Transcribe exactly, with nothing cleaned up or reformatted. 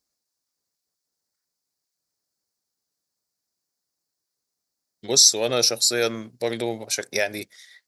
بُص، هو أنا شخصيًا برضه باشك يعني